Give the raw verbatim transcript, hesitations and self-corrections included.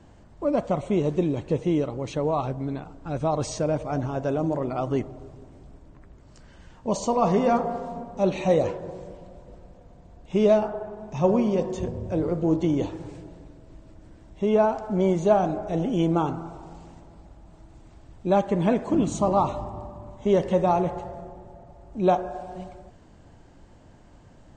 وذكر فيه أدلة كثيرة وشواهد من آثار السلف عن هذا الأمر العظيم. والصلاة هي الحياة، هي هوية العبودية، هي ميزان الإيمان. لكن هل كل صلاة هي كذلك؟ لا.